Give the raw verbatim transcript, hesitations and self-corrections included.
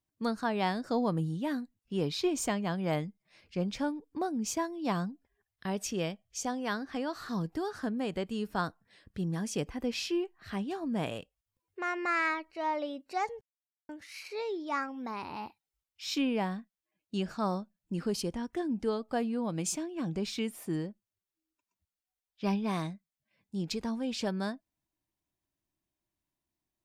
孟浩然和我们一样，也是襄阳人，人称孟襄阳。而且襄阳还有好多很美的地方，比描写他的诗还要美。妈妈，这里真像诗一样美。是啊，以后你会学到更多关于我们襄阳的诗词。冉冉，你知道为什么